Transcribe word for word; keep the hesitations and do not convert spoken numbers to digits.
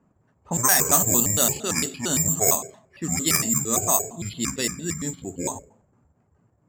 同代港口中的设备智能号、驱逐舰与蛾号一起被日军俘获。